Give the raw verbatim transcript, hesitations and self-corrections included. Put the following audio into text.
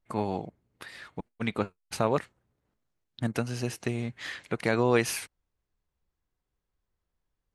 único, único sabor. Entonces, este, lo que hago es